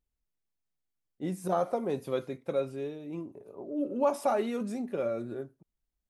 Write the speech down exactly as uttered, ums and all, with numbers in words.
Exatamente, você vai ter que trazer. em- O, o açaí eu desencano, né?